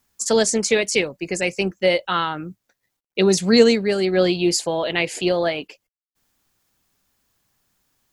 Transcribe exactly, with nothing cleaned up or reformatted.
to listen to it too, because I think that um, it was really, really, really useful. And I feel like